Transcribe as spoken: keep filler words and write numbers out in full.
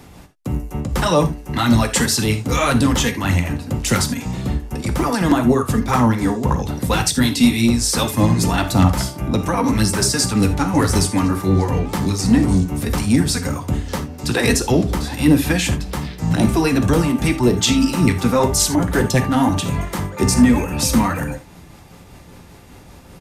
Hello, I'm Electricity. Uh, don't shake my hand, trust me. You probably know my work from powering your world. Flat screen T Vs, cell phones, laptops. The problem is the system that powers this wonderful world was new fifty years ago. Today it's old, inefficient. Thankfully, the brilliant people at G E have developed smart grid technology. It's newer, smarter.